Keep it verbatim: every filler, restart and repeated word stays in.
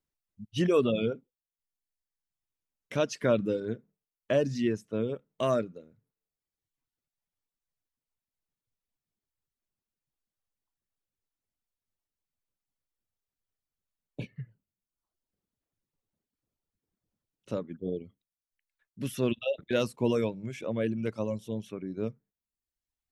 Cilo Dağı, Kaçkar Dağı, Erciyes Dağı, Ağrı Dağı. Tabii doğru. Bu soru da biraz kolay olmuş ama elimde kalan son soruydu.